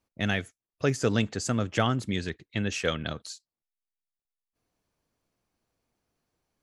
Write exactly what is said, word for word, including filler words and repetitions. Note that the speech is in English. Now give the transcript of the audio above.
and I've placed a link to some of John's music in the show notes.